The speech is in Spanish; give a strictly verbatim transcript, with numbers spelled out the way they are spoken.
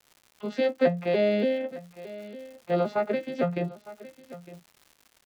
Tú sientes que, que los sacrificios que